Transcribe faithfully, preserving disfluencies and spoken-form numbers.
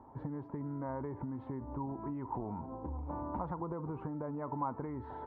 είναι στην ρύθμιση του ήχου. Μας ακούτε από τους ενενήντα εννέα κόμμα τρία